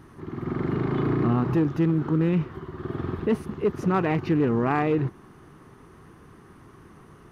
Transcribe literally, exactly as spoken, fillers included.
till Tinkune. It's it's not actually a ride.